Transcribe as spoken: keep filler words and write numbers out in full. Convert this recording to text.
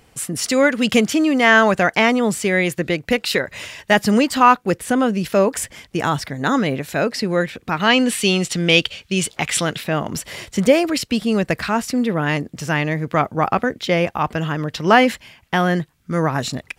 Stewart, we continue now with our annual series, The Big Picture. That's when we talk with some of the folks, the Oscar-nominated folks, who worked behind the scenes to make these excellent films. Today, we're speaking with the costume designer who brought Robert J. Oppenheimer to life, Ellen Mroznik.